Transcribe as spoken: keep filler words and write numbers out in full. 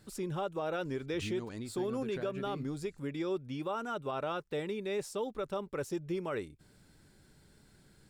સિન્હા દ્વારા નિર્દેશિત સોનુ નિગમના મ્યુઝિક વિડિયો 'દીવાના' દ્વારા તેણીને સૌપ્રથમ પ્રસિદ્ધિ મળી.